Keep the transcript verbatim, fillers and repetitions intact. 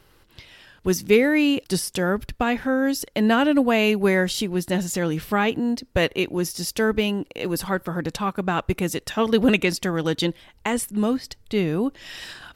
was very disturbed by hers, and not in a way where she was necessarily frightened, but it was disturbing. It was hard for her to talk about because it totally went against her religion, as most do.